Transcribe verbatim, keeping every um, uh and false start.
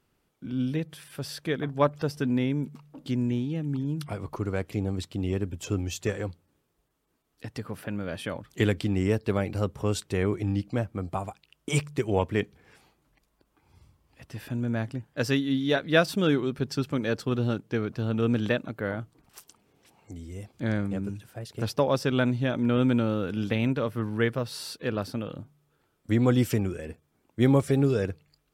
lidt forskelligt. What does the name Guinea mean? Ej, hvor kunne det være, griner, hvis Guinea det betød mysterium? Ja, det kunne fandme være sjovt. Eller Guinea, det var en, der havde prøvet at stave Enigma, men bare var ægte ordblind. Ja, det er fandme mærkeligt. Altså, jeg, jeg smed jo ud på et tidspunkt, at jeg troede, det havde, det, det havde noget med land at gøre. Ja, yeah, øhm, jeg ved det faktisk ikke. Der står også et eller andet her, noget med noget Land of Rivers, eller sådan noget. Vi må lige finde ud af det. Vi må finde ud af det.